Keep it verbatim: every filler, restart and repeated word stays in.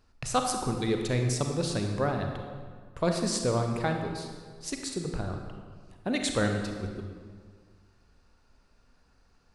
I subsequently obtained some of the same brand, twice as sterine candles, six to the pound, and experimented with them.